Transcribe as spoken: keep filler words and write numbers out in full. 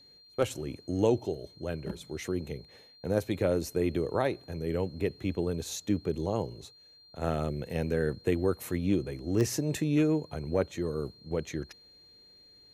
especially local lenders, were shrinking. And that's because they do it right and they don't get people into stupid loans. Um, and they're, they work for you. They listen to you on what you're, what you're